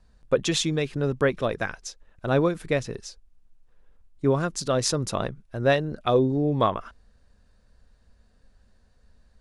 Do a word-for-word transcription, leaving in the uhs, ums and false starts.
But just you make another break like that, and I won't forget it. You will have to die sometime, and then, oh mama.